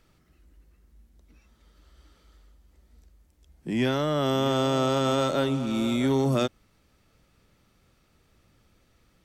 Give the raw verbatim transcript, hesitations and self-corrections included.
يا أيها